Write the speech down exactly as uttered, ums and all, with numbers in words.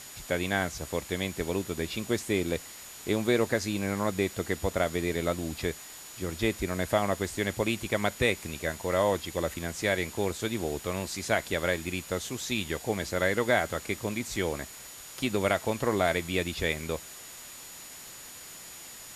cittadinanza fortemente voluto dai cinque Stelle è un vero casino e non ho detto che potrà vedere la luce. Giorgetti non ne fa una questione politica ma tecnica, ancora oggi con la finanziaria in corso di voto non si sa chi avrà il diritto al sussidio, come sarà erogato, a che condizione, chi dovrà controllare e via dicendo.